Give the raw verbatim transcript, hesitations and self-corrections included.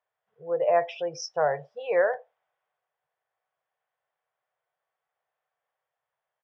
would actually start here.